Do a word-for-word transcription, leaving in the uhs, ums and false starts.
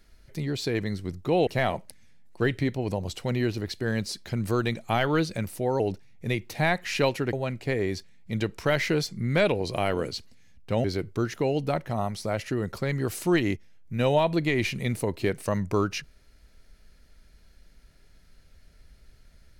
Your savings with gold count. Great people with almost twenty years of experience converting I R As and four oh one k in a tax-sheltered four oh one k's into precious metals I R As. Don't visit birch gold dot com slash true and claim your free, no-obligation info kit from Birch.